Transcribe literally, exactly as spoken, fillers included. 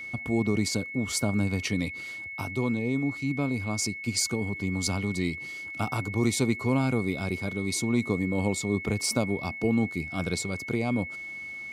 a pôdoryse ústavnej väčšiny. A do nej mu chýbali hlasy Kiskovho týmu Za ľudí. A ak Borisovi Kollárovi a Richardovi Sulíkovi mohol svoju predstavu a ponuky adresovať priamo,